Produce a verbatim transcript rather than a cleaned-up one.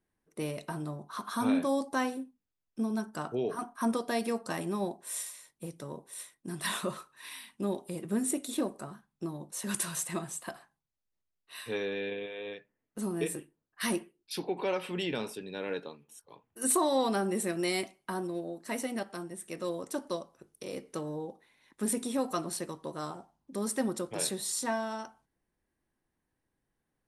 で、あの、は半はい。導体のなんか、お、は半導体業界の、えっと、なんだろう、の、えー分析評価の仕事をしてました。へそうなんえ。え、です。はい。そこからフリーランスになられたんですか？そうなんですよね。あの、会社員だったんですけど、ちょっと、えっと、分析評価の仕事が、どうしてもちょっと出はい。社